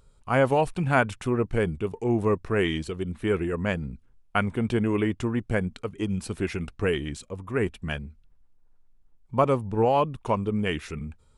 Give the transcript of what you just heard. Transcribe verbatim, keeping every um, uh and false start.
I have often had to repent of over-praise of inferior men, and continually to repent of insufficient praise of great men. But of broad condemnation